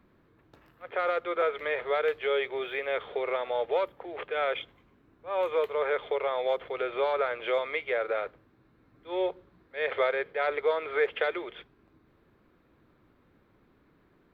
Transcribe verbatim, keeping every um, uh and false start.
تردد از محور جایگزین خرم‌آباد کوهدشت و آزادراه خرم‌آباد فلزال انجام می گردد. دو محور دلگان زهکلوت